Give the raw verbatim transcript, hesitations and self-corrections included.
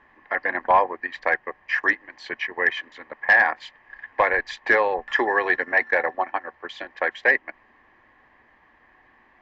I've been involved with these type of treatment situations in the past, but it's still too early to make that a one hundred percent type statement.